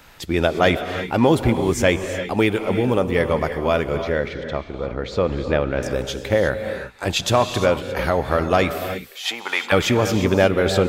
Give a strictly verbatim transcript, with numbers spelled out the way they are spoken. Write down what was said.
to be in that life. And most people will say, and we had a woman on the air going back a while ago, Ger, she was talking about her son who's now in residential care, and she talked about how her life, she believed, now she wasn't giving out about her son,